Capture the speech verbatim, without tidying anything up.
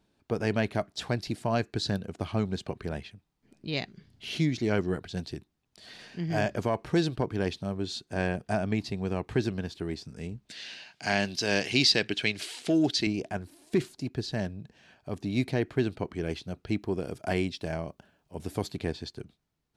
but they make up twenty-five percent of the homeless population. Yeah. Hugely overrepresented. Mm-hmm. Uh, of our prison population, I was uh, at a meeting with our prison minister recently, and uh, he said between forty and fifty percent of the U K prison population are people that have aged out of the foster care system.